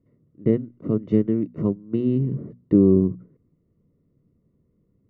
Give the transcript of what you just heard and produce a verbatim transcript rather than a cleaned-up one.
Then from January from May to